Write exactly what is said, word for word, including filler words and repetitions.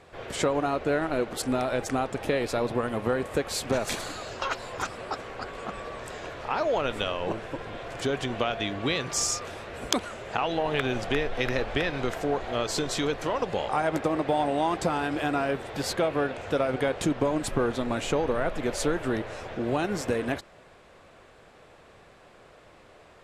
showing out there. It's not, it's not the case. I was wearing a very thick vest. I want to know, judging by the wince, how long it has been it had been before uh, since you had thrown a ball. I haven't thrown a ball in a long time, and I've discovered that I've got two bone spurs on my shoulder. I have to get surgery Wednesday next